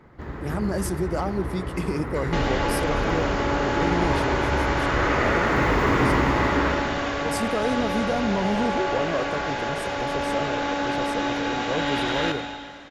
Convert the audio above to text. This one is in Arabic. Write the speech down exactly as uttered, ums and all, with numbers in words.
يا عم اسف، ايه ده؟ اعمل فيك ايه؟ طيب الصراحه بسيطه، ايه ما في دم؟ ما هو وانا وقتها كنت لسه حداشر سنه ولا اتناشر سنه، برضه صغير.